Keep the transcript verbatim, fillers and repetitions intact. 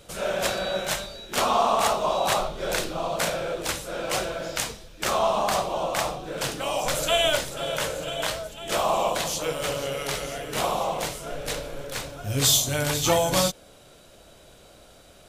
استجابت